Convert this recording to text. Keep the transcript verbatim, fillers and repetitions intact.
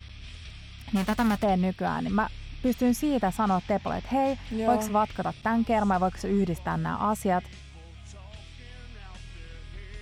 Niin tätä mä teen nykyään, niin mä pystyn siitä sanoa Tepolle, että hei, Joo. voiko sä vatkata tämän kerman, voiko sä yhdistää nämä asiat.